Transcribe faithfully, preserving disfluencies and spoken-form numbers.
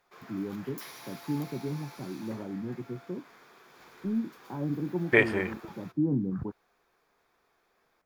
cliente, o sea, tú no que tienes las, los gabinetes estos, y adentro como que sí, sí. te atienden, pues.